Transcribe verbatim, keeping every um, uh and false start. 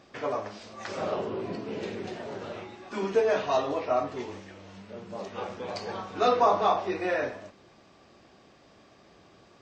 干嘛？ดูจะไงหาลัวสามถูแล้วบ้าบ้าเพียงไง